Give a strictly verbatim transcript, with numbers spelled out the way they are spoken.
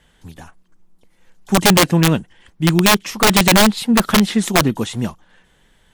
입니다. 푸틴 대통령은 미국이 추가 제재는 심각한 실수가 될 것이며